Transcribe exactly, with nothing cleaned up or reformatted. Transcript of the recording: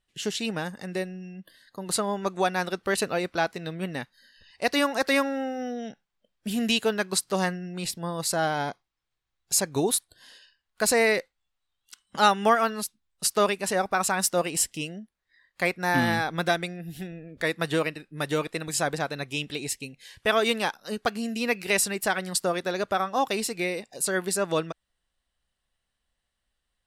Tsushima, and then kung gusto mo mag one hundred percent o i-platinum, yun na. Ito yung ito yung hindi ko nagustuhan mismo sa sa Ghost, kasi uh, more on story kasi ako, para sa akin story is king. Kahit na hmm. madaming, kahit majority, majority na magsasabi sa atin na gameplay is king. Pero yun nga, pag hindi nag-resonate sa akin yung story talaga, parang okay, sige, serviceable.